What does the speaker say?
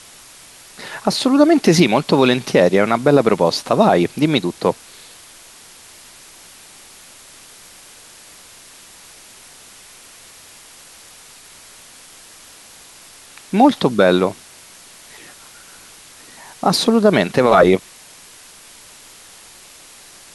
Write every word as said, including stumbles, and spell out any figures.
Assolutamente sì, molto volentieri, è una bella proposta. Vai, dimmi tutto. Molto bello. Assolutamente, vai.